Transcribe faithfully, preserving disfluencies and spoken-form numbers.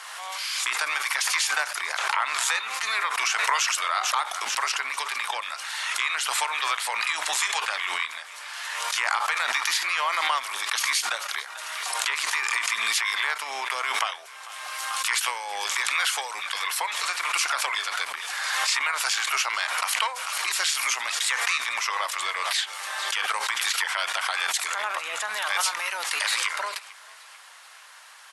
Ήταν με δικαστική συντάκτρια. Αν δεν την ερωτούσε, πρόσεξε τώρα, πρόσεξε Νίκο την εικόνα. Είναι στο Φόρουμ των Δελφών ή οπουδήποτε αλλού είναι. Και απέναντί της είναι η Ιωάννα Μάνδρου, δικαστική συντάκτρια. Και έχει την εισαγγελία του, του Αριοπάγου. Και στο Διεθνές Φόρουμ των Δελφών δεν την ρωτούσε καθόλου για τα τέμπη. Σήμερα θα συζητούσαμε αυτό ή θα συζητούσαμε γιατί η δημοσιογράφος δεν ρώτησε. Και ντροπή της και τα χάλια της και τα λοιπά. Καλά, παιδιά, ήταν δυνατόν να μην ρωτήσει.